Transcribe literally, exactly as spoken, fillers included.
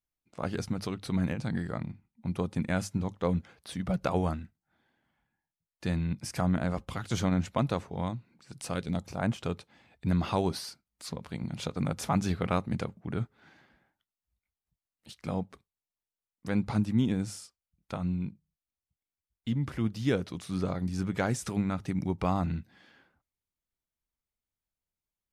war ich erstmal zurück zu meinen Eltern gegangen, um dort den ersten Lockdown zu überdauern. Denn es kam mir einfach praktischer und entspannter vor, diese Zeit in einer Kleinstadt in einem Haus zu verbringen, anstatt in einer zwanzig Quadratmeter Bude. Ich glaube, wenn Pandemie ist, dann implodiert sozusagen diese Begeisterung nach dem Urbanen.